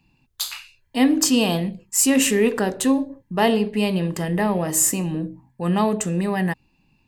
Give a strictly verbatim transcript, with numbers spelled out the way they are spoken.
M T N sio shirika tu bali pia ni mtandao wa simu unaotumiwa na